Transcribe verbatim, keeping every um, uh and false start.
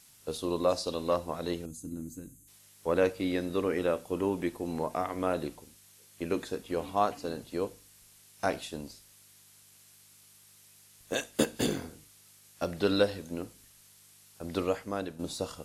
Rasulullah sallallahu alaihi wasallam said, وَلَكِنْ يَنْظُرُ إِلَىٰ قُلُوبِكُمْ وَأَعْمَالِكُم. He looks at your hearts and at your actions. Abdullah ibn Abdul Rahman ibn Sakhr